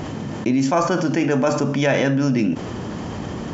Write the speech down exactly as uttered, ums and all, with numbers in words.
It is faster to take the bus to P I L Building.